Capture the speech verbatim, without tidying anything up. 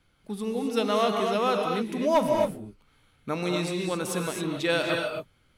kuzungumza na wake za watu ni mtu mwovu. Na Mwenyezi Mungu anasema injaa